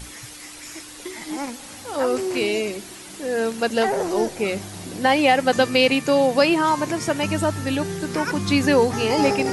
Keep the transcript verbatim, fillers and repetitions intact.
Okay. अ, मतलब okay. नहीं यार, मतलब मेरी तो वही, हाँ मतलब समय के साथ विलुप्त तो कुछ चीजें हो गई हैं, लेकिन